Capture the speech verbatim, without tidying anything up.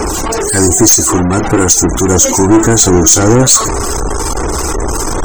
Edifici format per estructures cúbiques adossades